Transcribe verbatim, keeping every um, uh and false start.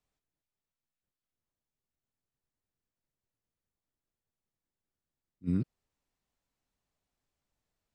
Mmh.